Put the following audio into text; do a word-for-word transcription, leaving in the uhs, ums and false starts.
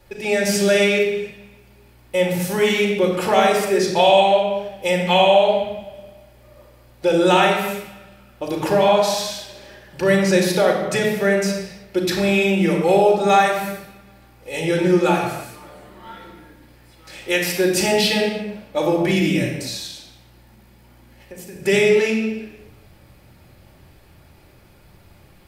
the enslaved and free, but Christ is all in all. The life of the cross brings a stark difference between your old life and your new life. It's the tension of obedience. It's the daily